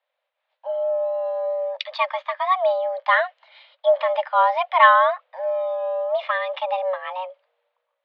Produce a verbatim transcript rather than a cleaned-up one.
mm, cioè questa cosa mi aiuta in tante cose, però mm, mi fa anche del male.